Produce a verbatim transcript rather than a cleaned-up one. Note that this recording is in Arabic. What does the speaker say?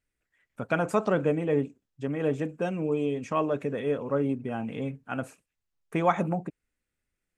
فكانت فترة جميلة جميلة جدا، وإن شاء الله كده إيه قريب يعني إيه أنا في في واحد ممكن